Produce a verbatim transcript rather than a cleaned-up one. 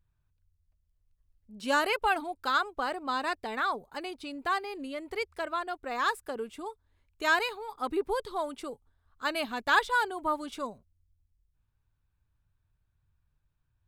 જ્યારે પણ હું કામ પર મારા તણાવ અને ચિંતાને નિયંત્રિત કરવાનો પ્રયાસ કરું છું ત્યારે હું અભિભૂત હોઉં છું અને હતાશા અનુભવું છું.